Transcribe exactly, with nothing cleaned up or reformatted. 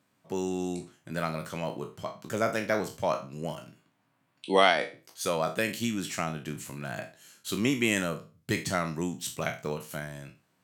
Boo, and then I'm gonna come up with part because I think that was part one. Right. So I think he was trying to do from that. So me being a big time Roots, Black Thought fan,